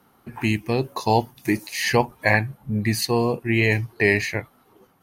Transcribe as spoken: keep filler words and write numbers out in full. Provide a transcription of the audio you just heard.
People cope with shock and disorientation.